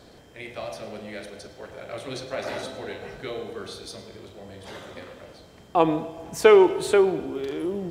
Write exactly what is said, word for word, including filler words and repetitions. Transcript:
Any thoughts on whether you guys would support that? I was really surprised that you supported Go versus something that was more mainstream for the enterprise. Um, so, so. Uh,